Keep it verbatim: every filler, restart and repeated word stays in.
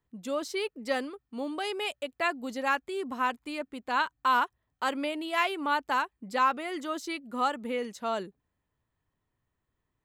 जोशीक जन्म मुम्बईमे एकटा गुजराती भारतीय पिता आ अर्मेनियाई माता, जाबेल जोशीक घर भेल छल।